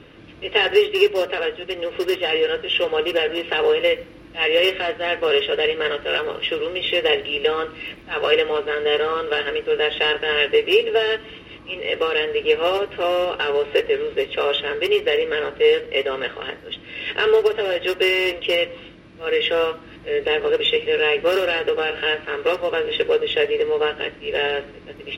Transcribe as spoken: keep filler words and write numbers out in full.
به تدریج دیگه با توجه به نفوذ جریانات شمالی بر روی سواحل دریای خزر بارش‌ها در این مناطق شروع میشه، در گیلان، سواحل مازندران و همینطور در شرق اردبیل و این بارندگی‌ها تا اواسط روز چهارشنبه نیز در این مناطق ادامه خواهد داشت. اما با توجه به اینکه بارش‌ها در واقع به شکل رگبار و رعد و برق هست، همراه با وزش باد شدید موقتی و